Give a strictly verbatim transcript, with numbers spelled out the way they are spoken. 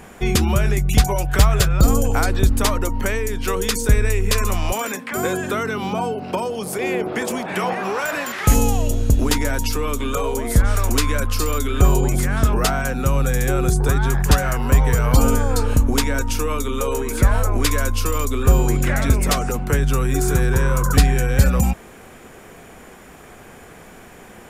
Money keep on calling. I just talked to Pedro, he say they here in the morning. That's thirty more bows in, bitch, we dope running. We got truckloads, we got truckloads. Riding on the interstate, just pray I make it home. We got truckloads, we got truckloads. Just talked to Pedro, he say they'll be here in the morning.